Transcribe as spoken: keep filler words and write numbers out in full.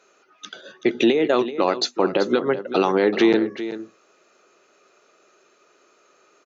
It laid out plots for development along Adrian.